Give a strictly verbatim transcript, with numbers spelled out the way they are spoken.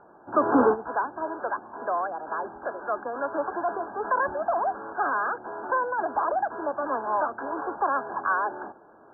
時々一度アサイルトがどうやら第一とで続編の制作が決定したらしいで。はあ、そんなの誰が決めたのよ。続編って言ったらあ